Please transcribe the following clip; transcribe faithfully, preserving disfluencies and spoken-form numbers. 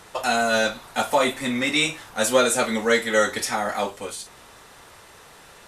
uh, a five pin MIDI, as well as having a regular guitar output.